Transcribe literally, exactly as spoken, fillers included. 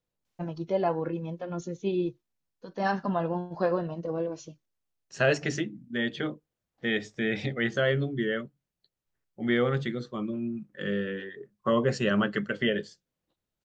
que me quite el aburrimiento. No sé si tú tengas como algún juego en mente o algo así. ¿Sabes que sí? De hecho, este, hoy estaba viendo un video, un video de unos chicos jugando un eh, juego que se llama ¿Qué prefieres?